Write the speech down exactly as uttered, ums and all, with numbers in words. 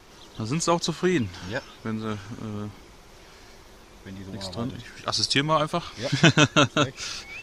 Da sind sie auch zufrieden. Ja. Wenn sie äh, Wenn die so nichts drin. Ich assistiere mal einfach. Ja.